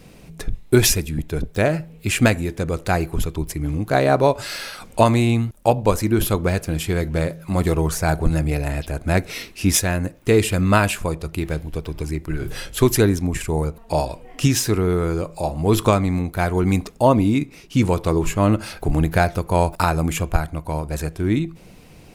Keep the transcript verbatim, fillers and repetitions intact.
összegyűjtötte, és megírta ebbe a Tájékoztató című munkájába, ami abban az időszakban, hetvenes években Magyarországon nem jelenhetett meg, hiszen teljesen másfajta képet mutatott az épülő szocializmusról, a kiszről, a mozgalmi munkáról, mint ami hivatalosan kommunikáltak az állam és a pártnak a vezetői.